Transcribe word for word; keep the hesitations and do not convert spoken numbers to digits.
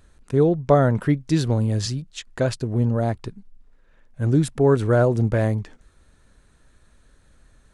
The old barn creaked dismally as each gust of wind racked it, and loose boards rattled and banged.